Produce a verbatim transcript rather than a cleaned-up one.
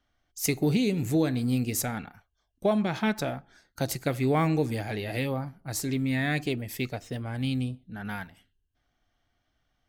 Siku hii mvua ni nyingi sana, kwamba hata katika viwango vya hali ya hewa asilimia yake imefika themanini na nane.